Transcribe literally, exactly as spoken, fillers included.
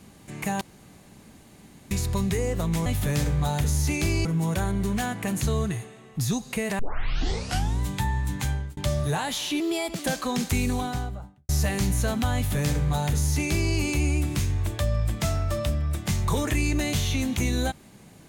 Rispondevamo ai fermarsi, mormorando una canzone zucchera. La scimmietta continuava senza mai fermarsi, con rime scintillanti.